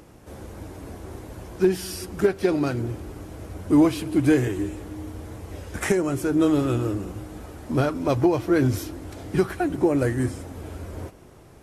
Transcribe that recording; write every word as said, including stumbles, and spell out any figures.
This great young man we worship today came and said, no, no, no, no, no. My, my Boer friends, you can't go on like this.